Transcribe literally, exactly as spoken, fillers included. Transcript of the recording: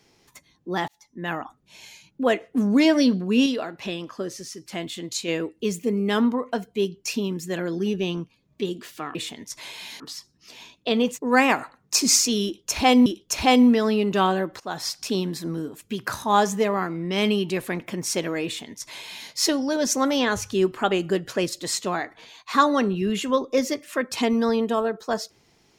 left Merrill. What really we are paying closest attention to is the number of big teams that are leaving big firms. And it's rare to see ten million dollars plus teams move because there are many different considerations. So Louis, let me ask you, probably a good place to start. How unusual is it for ten million dollars plus?